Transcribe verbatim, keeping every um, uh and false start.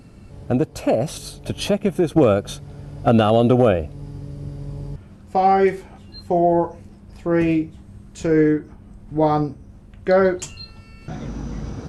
And the tests to check if this works are now underway. Five, four, three, two, one, go.